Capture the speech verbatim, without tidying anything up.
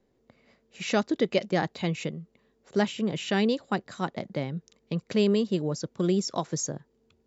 He shouted to get their attention, flashing a shiny white card at them and claiming he was a police officer